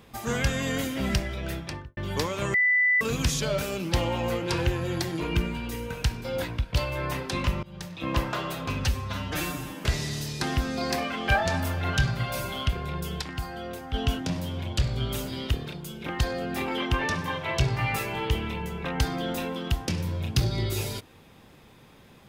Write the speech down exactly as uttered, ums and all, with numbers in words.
Free for the revolution morning.